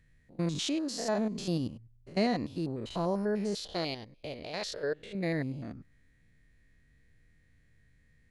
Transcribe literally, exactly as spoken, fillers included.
When she was seventeen, then he would tell her his plan and ask her to marry him.